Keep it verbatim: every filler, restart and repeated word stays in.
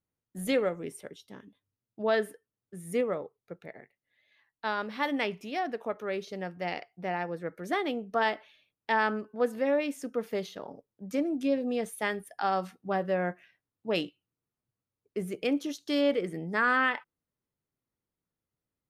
zero research done, was zero prepared. Um, had an idea of the corporation of that that I was representing, but um, was very superficial. Didn't give me a sense of whether, wait, is it interested? Is it not?